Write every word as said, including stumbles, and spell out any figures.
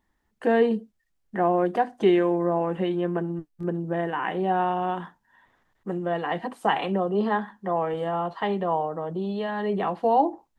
Ok, rồi chắc chiều rồi thì mình mình về lại ờ, mình về lại khách sạn rồi đi ha, rồi ờ, thay đồ rồi đi ờ, đi dạo phố.